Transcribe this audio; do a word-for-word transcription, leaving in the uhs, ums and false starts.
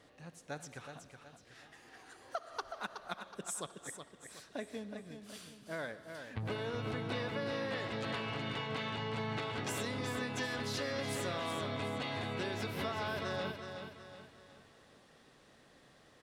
That's that's God. That's God. sorry, sorry. I couldn't. I couldn't. All right, all right. We're forgiven. Sing a redemption song. There's a Father.